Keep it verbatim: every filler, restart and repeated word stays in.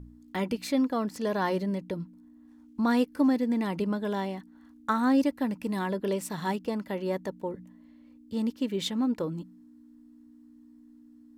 Addiction councillor ആയിരുന്നിട്ടും മയക്കുമരുന്നിന് അടിമകളായ ആയിരക്കണക്കിന് ആളുകളെ സഹായിക്കാൻ കഴിയാത്തപ്പോൾ എനിക്ക് വിഷമം തോന്നി.